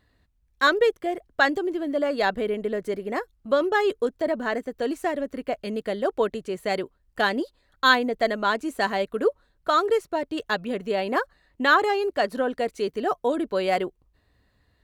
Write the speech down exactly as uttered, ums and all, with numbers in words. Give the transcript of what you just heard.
అంబేద్కర్ పంతొమ్మిది వందల యాభై రెండులో జరిగిన బొంబాయి ఉత్తర భారత తొలి సార్వత్రిక ఎన్నికల్లో పోటీ చేశారు, కానీ ఆయన తన మాజీ సహాయకుడు, కాంగ్రెస్ పార్టీ అభ్యర్థి అయిన నారాయణ్ కజ్రోల్కర్ చేతిలో ఓడిపోయారు.